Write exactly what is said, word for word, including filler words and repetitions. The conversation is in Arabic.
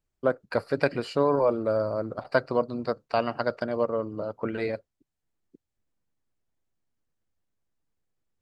لك كفتك للشغل ولا ولا احتجت برضه إن أنت تتعلم حاجات تانية بره الكلية؟